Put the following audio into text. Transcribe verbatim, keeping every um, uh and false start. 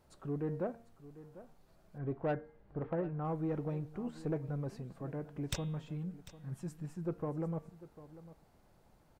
extruded the required profile. Now we are going to select the machine. For that, click on machine, and since this is the problem of